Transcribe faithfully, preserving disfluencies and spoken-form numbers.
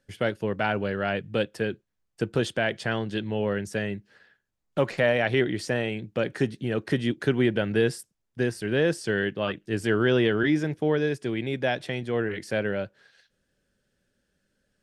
disrespectful or bad way, right? But to to push back, challenge it more, and saying, okay, I hear what you're saying, but could you know could you could we have done this, this or this, or like, is there really a reason for this? Do we need that change order, et cetera?